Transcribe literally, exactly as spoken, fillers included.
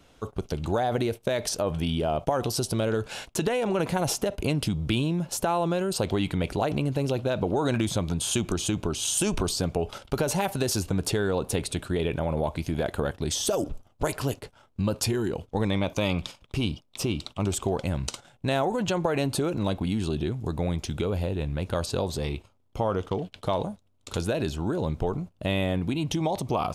work with the gravity effects of the uh, particle system editor. Today I'm going to kind of step into beam style emitters, like where you can make lightning and things like that, but we're going to do something super, super, super simple because half of this is the material it takes to create it, and I want to walk you through that correctly. So, right click, material. We're going to name that thing P T underscore M. Now we're going to jump right into it, and like we usually do, we're going to go ahead and make ourselves a particle color, because that is real important, and we need two multiplies.